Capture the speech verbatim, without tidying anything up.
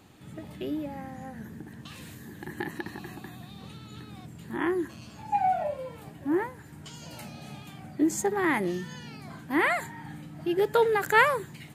Sophia. Ha? Ha? Ano saman? Ha? Igutom na ka?